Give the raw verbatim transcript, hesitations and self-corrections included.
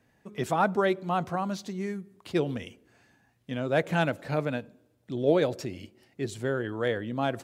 If I break my promise to you, kill me. You know, that kind of covenant loyalty is very rare. You might have